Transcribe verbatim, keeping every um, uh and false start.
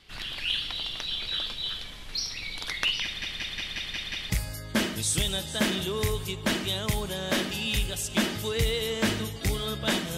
Me suena tan ilógico que ahora digas que fue tu culpa.